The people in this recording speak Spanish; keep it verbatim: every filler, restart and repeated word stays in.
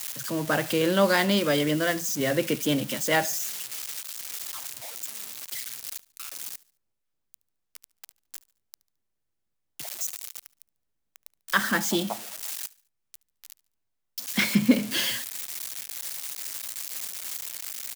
Es como para que él no gane y vaya viendo la necesidad de que tiene que hacerse. Ajá, sí.